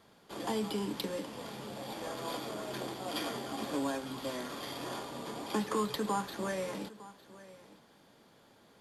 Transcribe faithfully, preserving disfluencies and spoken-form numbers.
I didn't do it. So why were you there? My school's two blocks away.